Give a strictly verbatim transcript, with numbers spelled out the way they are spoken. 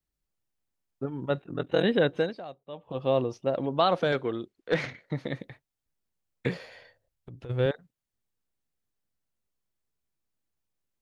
ما ت- ما تسألنيش ما تسألنيش على الطبخ خالص، لا بعرف اكل. انت فاهم.